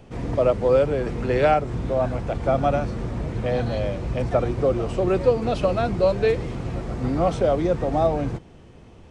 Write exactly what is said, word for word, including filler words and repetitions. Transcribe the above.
para poder desplegar todas nuestras cámaras en, eh, en territorio, sobre todo en una zona donde no se había tomado en